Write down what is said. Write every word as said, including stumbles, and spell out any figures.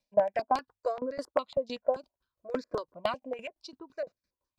नाटकात काँग्रेस पक्ष जिखत म्हूण सपनांत लेगीत चिंतूंक जाय.